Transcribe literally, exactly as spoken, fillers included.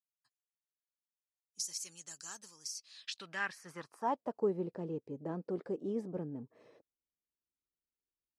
И совсем не догадывалась, что дар созерцать такое великолепие дан только избранным.